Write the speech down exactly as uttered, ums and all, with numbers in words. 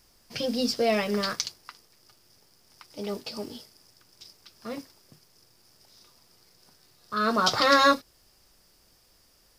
Pinky swear I'm not. Then don't kill me. Fine? I'm a pound.